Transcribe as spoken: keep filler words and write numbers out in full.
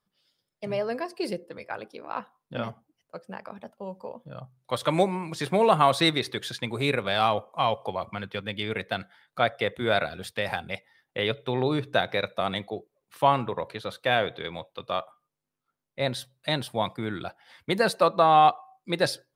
Ja meillä on myös kysytty, mikä oli kivaa. Joo. Onko nämä kohdat ok? Joo. Koska mu, siis mullahan on sivistyksessä niin kuin hirveä au, aukko, vaikka mä nyt jotenkin yritän kaikkea pyöräilystä tehdä, niin ei ole tullut yhtään kertaa niin kuin Fanduro-kisassa käytyä, mutta tota, ens, ens vaan kyllä. Mites, tota, mites